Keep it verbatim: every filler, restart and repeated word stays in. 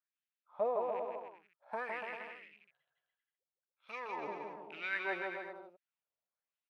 Ho, hey, ho,